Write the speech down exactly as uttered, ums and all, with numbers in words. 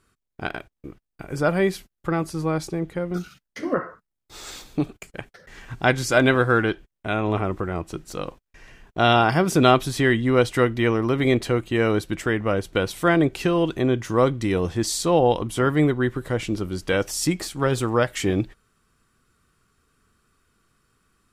Uh, is that how you pronounce his last name, Kevin? Sure. Okay. I just, I never heard it. I don't know how to pronounce it, so. Uh, I have a synopsis here. A U S drug dealer living in Tokyo is betrayed by his best friend and killed in a drug deal. His soul, observing the repercussions of his death, seeks resurrection